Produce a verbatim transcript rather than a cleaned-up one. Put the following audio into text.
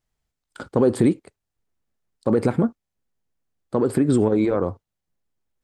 طبقه فريك، طبقه لحمه، طبقه فريك صغيره.